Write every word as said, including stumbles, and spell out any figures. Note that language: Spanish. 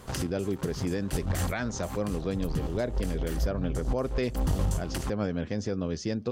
Hidalgo y Presidente Carranza fueron los dueños del lugar quienes realizaron el reporte al sistema de emergencias novecientos.